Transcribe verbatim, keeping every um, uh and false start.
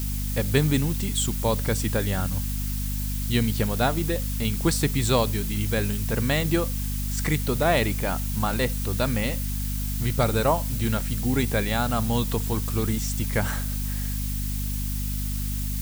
e benvenuti su Podcast Italiano. Io mi chiamo Davide e in questo episodio di livello intermedio, scritto da Erika ma letto da me, vi parlerò di una figura italiana molto folcloristica.